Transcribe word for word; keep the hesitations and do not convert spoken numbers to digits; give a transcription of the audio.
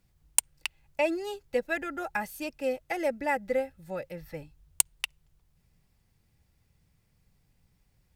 Enyi teƒe ɖoɖo asieke ele blaadre vɔ eve.